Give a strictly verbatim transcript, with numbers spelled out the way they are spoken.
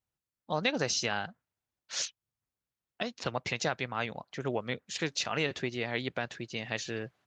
哦，那个在西安。哎，怎么评价兵马俑啊？就是我们是强烈的推荐，还是一般推荐，还是？